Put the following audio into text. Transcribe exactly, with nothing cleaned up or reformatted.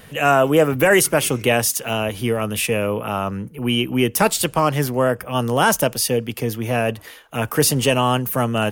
Uh, we have a very special guest uh, here on the show. Um, we we had touched upon his work on the last episode because we had uh, Chris and Jen on from uh,